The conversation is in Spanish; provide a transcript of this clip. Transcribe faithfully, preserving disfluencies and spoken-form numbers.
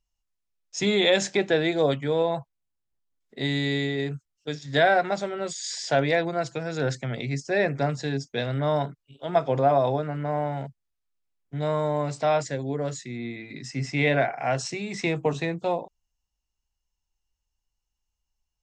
Sí, es que te digo, yo eh, pues ya más o menos sabía algunas cosas de las que me dijiste, entonces, pero no, no me acordaba, bueno, no, no estaba seguro si, si, si era así, cien por ciento.